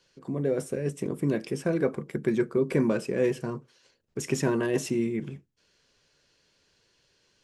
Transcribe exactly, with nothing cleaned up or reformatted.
cómo le va a estar el destino final que salga, porque pues yo creo que en base a esa, pues que se van a decir